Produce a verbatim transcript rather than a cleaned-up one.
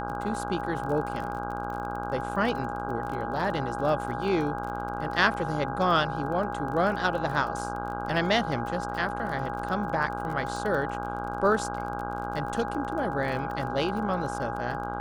Two speakers woke him. They frightened the poor dear lad in his love for you, and after they had gone, he wanted to run out of the house, and I met him just after I had come back from my search, bursting, and took him to my room and laid him on the sofa,